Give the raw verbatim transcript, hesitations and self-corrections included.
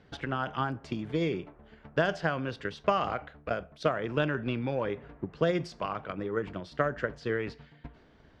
astronaut on T V. That's how Mister Spock, uh, sorry, Leonard Nimoy, who played Spock on the original Star Trek series,